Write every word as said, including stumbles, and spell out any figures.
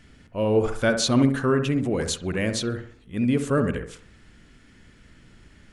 Oh, that some encouraging voice would answer in the affirmative.